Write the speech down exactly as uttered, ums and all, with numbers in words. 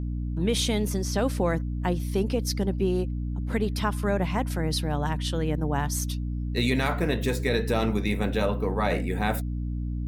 missions and so forth, I think it's going to be a pretty tough road ahead for Israel, actually, in the West. You're not going to just get it done with the evangelical right. You have